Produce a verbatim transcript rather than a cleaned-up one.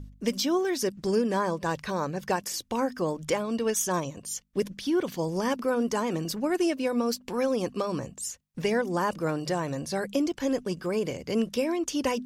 The jewelers at Blue Nile dot com have got sparkle down to a science with beautiful lab-grown diamonds worthy of your most brilliant moments. Their lab-grown diamonds are independently graded and guaranteed identical